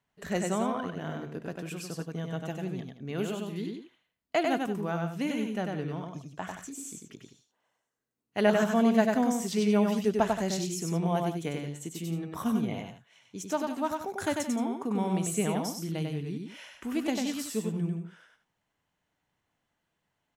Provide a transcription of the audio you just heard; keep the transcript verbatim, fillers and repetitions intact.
treize ans, eh bien, ne peut pas toujours se retenir d'intervenir. Mais aujourd'hui, elle va pouvoir véritablement y participer. Alors, avant les vacances, j'ai eu envie de partager ce moment avec elle. C'est une première, histoire de voir concrètement comment mes séances Bilayoli pouvaient agir sur nous.